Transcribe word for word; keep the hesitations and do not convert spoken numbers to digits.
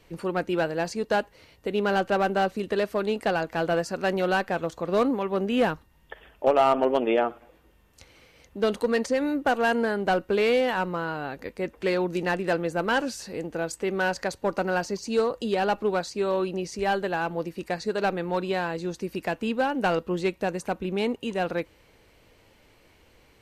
informativa de la ciutat. Tenim a l'altra banda del fil telefònic a l'alcalde de Cerdanyola, Carlos Cordón. Molt bon dia. Hola, molt bon dia. Doncs comencem parlant del ple, amb aquest ple ordinari del mes de març. Entre els temes que es porten a la sessió hi ha l'aprovació inicial de la modificació de la memòria justificativa del projecte d'establiment i del recurs